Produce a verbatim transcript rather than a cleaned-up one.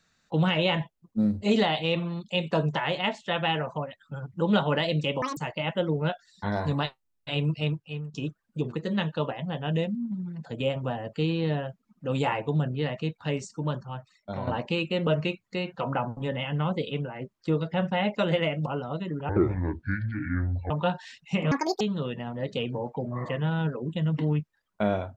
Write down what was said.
cũng hay á anh. Ừ. Ý là em em từng tải app Strava rồi, hồi đúng là hồi đó em chạy bộ xài cái app đó luôn á. Nhưng À. mà em em em chỉ dùng cái tính năng cơ bản là nó đếm thời gian và cái ờ, độ dài của mình với lại cái pace của mình thôi. Còn À. lại cái cái bên cái cái cộng đồng như này anh nói thì em lại chưa có khám phá, có lẽ là em bỏ lỡ cái điều đó. Không có em không có biết cái người nào để chạy bộ cùng cho nó rủ cho nó vui. À.